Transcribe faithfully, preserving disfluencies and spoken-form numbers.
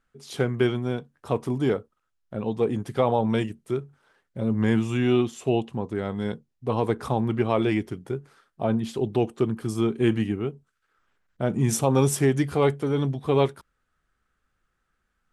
çemberine katıldı ya. Yani o da intikam almaya gitti. Yani mevzuyu soğutmadı yani daha da kanlı bir hale getirdi. Aynı işte o doktorun kızı Abby gibi. Yani insanların sevdiği karakterlerin bu kadar